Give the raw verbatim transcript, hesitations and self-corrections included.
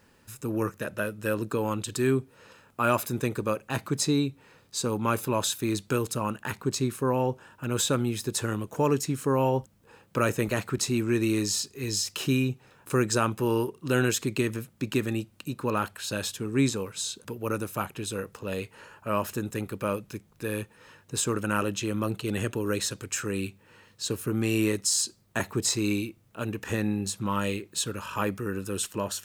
the work that, that they'll go on to do. I often think about equity. So my philosophy is built on equity for all. I know some use the term equality for all, but I think equity really is is key. For example, learners could give, be given e- equal access to a resource, but what other factors are at play? I often think about the, the, the sort of analogy, a monkey and a hippo race up a tree. So for me, it's equity underpins my sort of hybrid of those philosophies.